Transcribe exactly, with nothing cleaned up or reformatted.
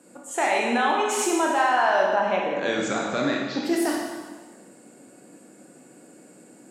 Sério, não em cima da, da regra. Exatamente. Porque essa